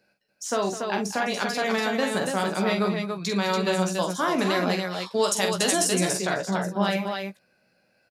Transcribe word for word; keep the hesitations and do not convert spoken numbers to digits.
So, so I'm starting, I'm starting my own business. So I'm, I'm going to go do my own business full time. And they're like, well, what type of business are you going to start? Well, I,